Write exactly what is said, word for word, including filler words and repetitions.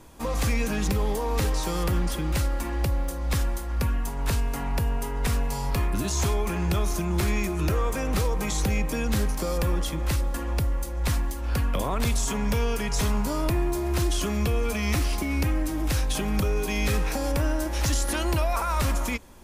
I feel there's no one to turn to. This all and nothing way of loving, I'll be sleeping without you. Now I need somebody to know, somebody to hear, somebody to have, just to know how it feels.